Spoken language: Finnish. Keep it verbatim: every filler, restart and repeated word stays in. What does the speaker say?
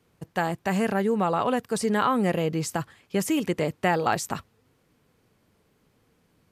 että, että Herra Jumala, oletko sinä Angeredista ja silti teet tällaista?